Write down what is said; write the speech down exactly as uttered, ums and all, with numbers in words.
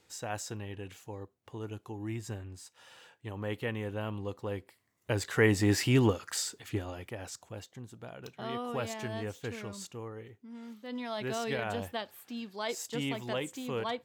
assassinated for political reasons, you know, make any of them look like as crazy as he looks if you like ask questions about it or oh, you question yeah, the official true. story. Mm-hmm. Then you're like, this oh, guy, you're just that Steve Light, Steve just like Lightfoot, that Steve Lightfoot